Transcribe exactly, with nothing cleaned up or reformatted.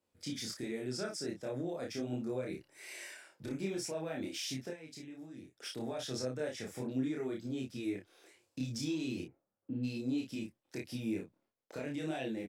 практической реализации того, о чем он говорит. Другими словами, считаете ли вы, что ваша задача формулировать некие идеи и некие такие кардинальные